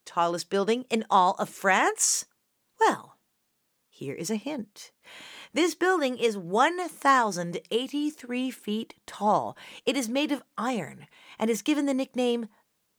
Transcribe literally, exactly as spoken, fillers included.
tallest building in all of France? Well, here is a hint. This building is one thousand eighty-three feet tall. It is made of iron and is given the nickname